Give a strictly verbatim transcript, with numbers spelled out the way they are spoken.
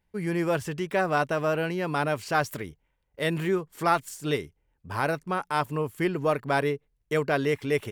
युनिभर्सिटीका वातावरणीय मानवशास्त्री एन्ड्रयू फ्लाच्सले भारतमा आफ्नो फिल्डवर्कबारे एउटा लेख लेखे।